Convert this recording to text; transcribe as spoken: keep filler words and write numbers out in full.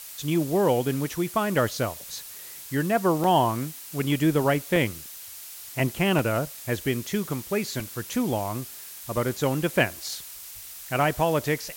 It's a new world in which we find ourselves. You're never wrong when you do the right thing. And Canada has been too complacent for too long about its own defense. At iPolitics,